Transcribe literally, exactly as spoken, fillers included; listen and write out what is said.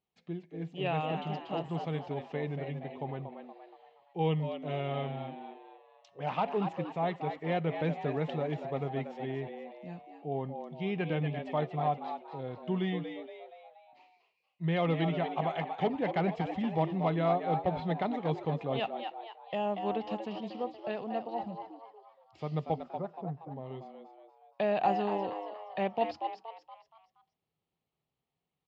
das Bild ist und lässt Ja, natürlich auch noch seine Trophäen in den Ring bekommen. Und ähm, er hat uns gezeigt, dass er der beste Wrestler ist bei der W X W. Ja. Und jeder, der mir Zweifel hat, äh, Dulli, mehr oder weniger, aber er kommt ja gar nicht zu viel Worten, weil ja äh, Bob Smith ganz rauskommt gleich. Ja, er wurde tatsächlich über, äh, unterbrochen. Was hat denn der Bob gesagt, Marius? Äh, also, äh, Bobs